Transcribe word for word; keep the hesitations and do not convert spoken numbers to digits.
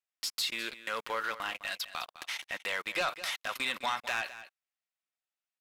to no border line as well. And there we go. Now, if we didn't want that